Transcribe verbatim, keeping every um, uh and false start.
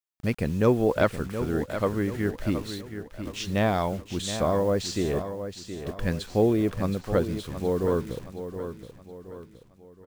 Make a noble effort for the recovery of your peace, which now, with sorrow I see it, depends wholly upon the presence of Lord Orville.